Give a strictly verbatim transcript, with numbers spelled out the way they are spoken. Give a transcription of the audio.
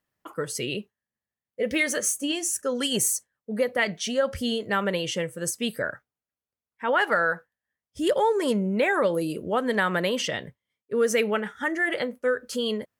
democracy, it appears that Steve Scalise will get that G O P nomination for the Speaker. However, he only narrowly won the nomination. It was a one hundred thirteen